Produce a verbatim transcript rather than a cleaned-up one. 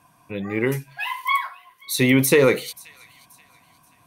and neuter. So you would say like